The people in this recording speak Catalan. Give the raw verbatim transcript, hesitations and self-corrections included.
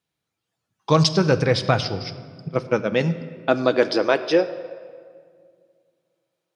Consta de tres passos: refredament, emmagatzematge...